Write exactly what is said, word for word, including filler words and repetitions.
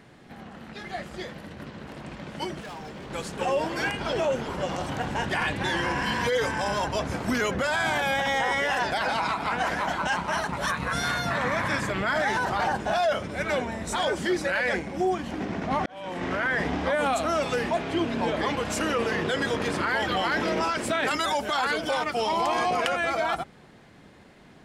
Get that shit. Move y'all. The storm is over. Goddamn, yeah. We're back. What's this name? Oh, he's saying, who is you? Oh, man. I'm a cheerleader. What you do? I'm a cheerleader. Let me go get some. I ain't gonna lie to you. Let me go find some pop for him.